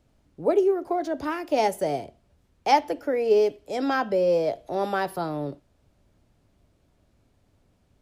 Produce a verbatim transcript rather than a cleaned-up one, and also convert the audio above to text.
Where do you record your podcast at? At the crib, in my bed, on my phone.